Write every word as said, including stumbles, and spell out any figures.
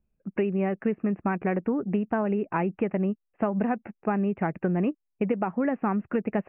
premier Chris mince మాట్లాడుతూ దీపావళి ఐక్యతని, సౌభ్రాతృత్వాన్ని చాటుతుందని, ఇది బహుళ సాంస్కృతిక